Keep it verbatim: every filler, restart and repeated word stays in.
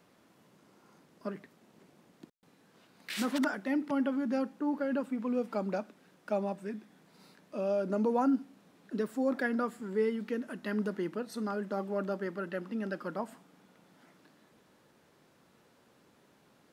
All right. Now, from the attempt point of view, there are two kind of people who have come up, come up with. Uh, number one, there are four kind of way you can attempt the paper. So now we'll talk about the paper attempting and the cutoff.